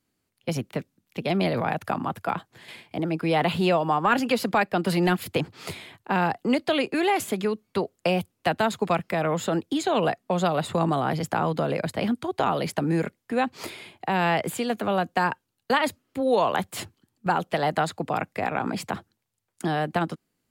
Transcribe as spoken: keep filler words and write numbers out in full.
Ja sitten tekee mieli vaan jatkaa matkaa enemmän kuin jäädä hiomaan, varsinkin jos se paikka on tosi nafti. Ää, nyt oli Ylessä juttu, että taskuparkkeeraus on isolle osalle suomalaisista autoilijoista ihan totaalista myrkkyä. Ää, sillä tavalla, että lähes puolet välttelee taskuparkkeeraamista. Ää, tämä on